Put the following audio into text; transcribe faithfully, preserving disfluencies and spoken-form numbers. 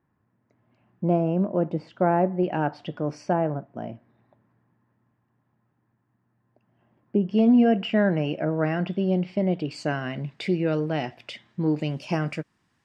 Name or describe the obstacle silently. Begin your journey around the infinity sign to your left, moving counter.